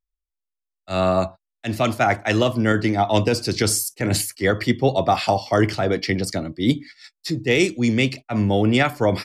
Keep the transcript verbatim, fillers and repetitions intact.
Uh, and fun fact, I love nerding out on this to just kind of scare people about how hard climate change is going to be. Today, we make ammonia from